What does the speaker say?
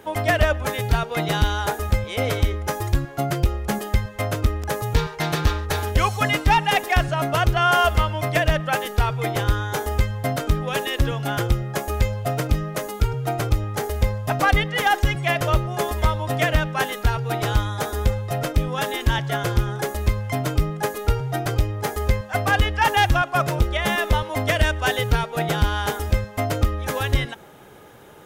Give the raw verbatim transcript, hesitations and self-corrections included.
Mukere buli tabonya eh Yukuni tada kesa bata mamukere twani tabonya Iwone tonga Apaliti yasike koku mamukere pali tabonya Iwone naja Apalita de koko kuke mamukere pali tabonya